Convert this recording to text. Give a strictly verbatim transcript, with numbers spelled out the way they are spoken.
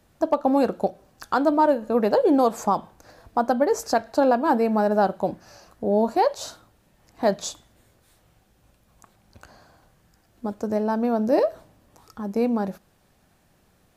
இந்த பக்கமும் இருக்கும். அந்த மாதிரி இருக்கக்கூடியதான் இன்னொரு ஃபார்ம். மற்றபடி ஸ்ட்ரக்சர் எல்லாமே அதே மாதிரி தான் இருக்கும். ஓஹெச் ஹெச் மற்றது எல்லாமே வந்து அதே மாதிரி.